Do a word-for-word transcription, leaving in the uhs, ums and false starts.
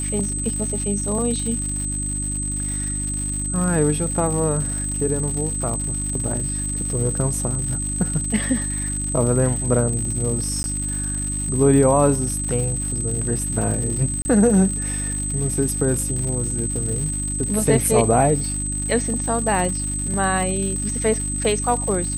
fez, o que, que você fez hoje? Ah, hoje eu tava querendo voltar pra faculdade, que eu tô meio cansada. Tava lembrando dos meus gloriosos tempos da universidade. Não sei se foi assim com você também. Você, você sente fez... saudade? Eu sinto saudade, mas você fez, fez qual curso?